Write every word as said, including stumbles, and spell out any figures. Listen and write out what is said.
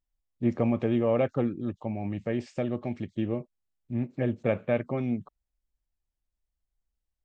Y como te digo, ahora col- como mi país es algo conflictivo, mm, el tratar con